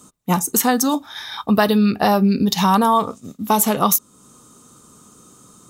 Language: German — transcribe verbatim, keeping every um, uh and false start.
ja, es ist halt so. Und bei dem ähm, mit Hanau war es halt auch